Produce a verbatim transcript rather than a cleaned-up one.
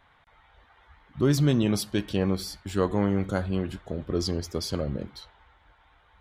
Dois meninos pequenos jogam em um carrinho de compras em um estacionamento.